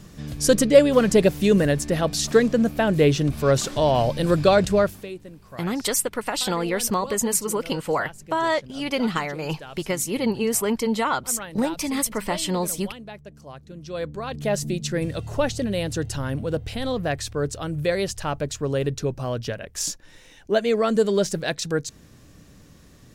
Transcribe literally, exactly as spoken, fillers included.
So today we want to take a few minutes to help strengthen the foundation for us all in regard to our faith in Christ. And I'm just the professional your small business was looking for. But you didn't hire me because you didn't use LinkedIn Jobs. LinkedIn has professionals you can wind back the clock to enjoy a broadcast featuring a question and answer time with a panel of experts on various topics related to apologetics. Let me run through the list of experts